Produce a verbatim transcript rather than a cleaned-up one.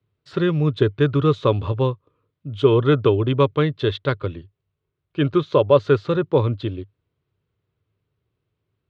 ରେ ମୁଁ ଯେତେଦୂର ସମ୍ଭବ ଜୋର୍‌ରେ ଦୌଡ଼ିବା ପାଇଁ ଚେଷ୍ଟା କଲି, କିନ୍ତୁ ସବାଶେଷରେ ପହଞ୍ଚିଲି।